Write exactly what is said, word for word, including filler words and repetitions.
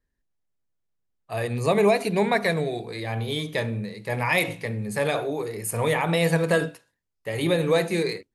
النظام الوقتي ان هم كانوا يعني ايه، كان كان عادي، كان سنه أو- ثانويه عامه هي سنه ثالثه تقريبا. الوقتي